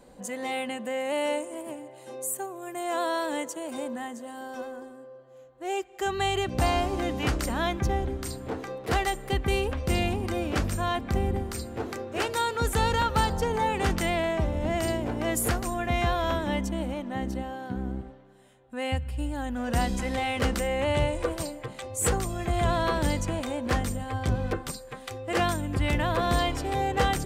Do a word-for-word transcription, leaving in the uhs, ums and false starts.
जलैण दे सोहणिया जे ना जा। वेख मेरे पैर दी झांझर खड़कदी तेरे खातिर, इन्हां नूं जरा वज लैण दे सोहणिया जे ना जा। वे अखियां नूं रज लैण दे सोहणिया जे ना जा। रांझणा जे ना